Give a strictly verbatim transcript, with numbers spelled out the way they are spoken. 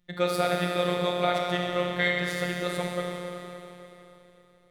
ଏକ ଶାରୀରିକ ରୋଗ ପ୍ଲାଷ୍ଟିକ୍ ବ୍ରୋଙ୍କାଇଟିସ୍ ସହିତ ସମ୍ପର୍କିତ।